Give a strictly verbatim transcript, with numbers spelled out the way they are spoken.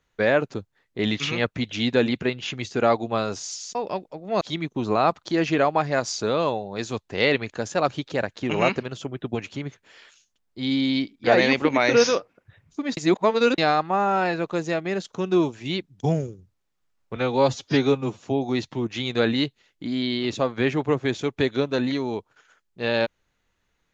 Roberto, ele Uhum. tinha pedido ali pra gente misturar algumas, al- al- alguns químicos lá, porque ia gerar uma reação exotérmica, sei lá o que que era aquilo lá, Uhum. também não sou muito bom de química. E, e Já nem aí eu fui lembro mais. misturando, fui misturando, eu fui misturando a mais, uma coisinha a menos, quando eu vi, bum, o negócio pegando fogo e explodindo ali, e só vejo o professor pegando ali